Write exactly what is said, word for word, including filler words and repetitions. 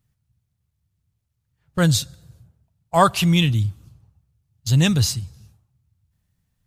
Friends, our community is an embassy.